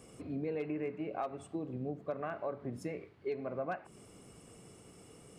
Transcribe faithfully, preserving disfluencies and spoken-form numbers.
email ID रहती है, आप उसको रिमूव करना है और फिर से एक मरतबा